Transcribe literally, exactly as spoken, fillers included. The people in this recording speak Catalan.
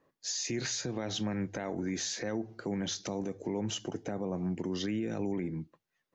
Circe va esmentar a Odisseu que un estol de coloms portava l'ambrosia a l'Olimp.